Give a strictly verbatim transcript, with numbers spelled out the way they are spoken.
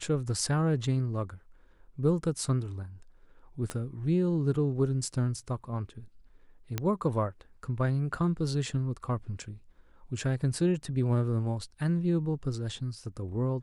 picture of the Sarah Jane lugger, built at Sunderland, with a real little wooden stern stuck onto it. A work of art combining composition with carpentry, which I consider to be one of the most enviable possessions that the world